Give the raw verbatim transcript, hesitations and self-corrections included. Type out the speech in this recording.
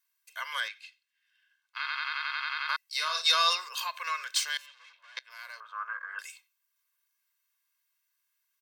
I'm like, ah, y'all, y'all hopping on the train. I'm glad I was on it early.